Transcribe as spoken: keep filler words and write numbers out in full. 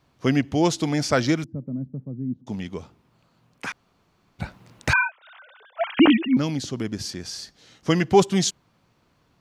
Foi-me posto o mensageiro de Satanás para fazer isso comigo. Ó. Tá, tá, tá. Não me ensoberbecesse. Foi-me posto um